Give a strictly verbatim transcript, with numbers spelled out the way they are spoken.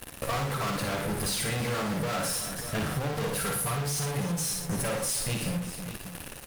Eye contact with the stranger on the bus and hold it for five seconds without speaking.